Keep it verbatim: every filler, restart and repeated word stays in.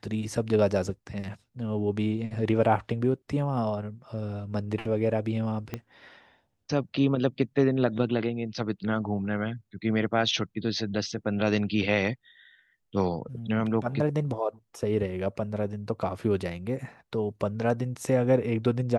गंगोत्री सब जगह जा सकते हैं। अ, वो भी रिवर राफ्टिंग भी होती है वहाँ, और अ, मंदिर वगैरह भी है वहाँ पे। सबकी मतलब कितने दिन लगभग लगेंगे इन सब इतना घूमने में, क्योंकि मेरे पास छुट्टी तो जैसे दस से पंद्रह दिन की है। तो इतने में हम लोग कित पंद्रह दिन बहुत सही रहेगा, पंद्रह दिन तो काफ़ी हो जाएंगे। तो पंद्रह दिन से अगर एक दो दिन